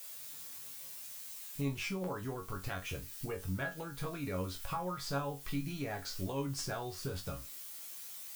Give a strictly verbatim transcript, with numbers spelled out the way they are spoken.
Ensure your protection with Mettler Toledo's PowerCell P D X load cell system.